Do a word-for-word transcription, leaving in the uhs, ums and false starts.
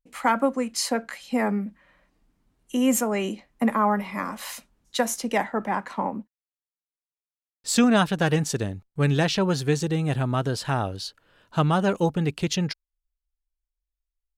Probably took him easily an hour and a half just to get her back home. Soon after that incident, when Lesha was visiting at her mother's house, her mother opened a kitchen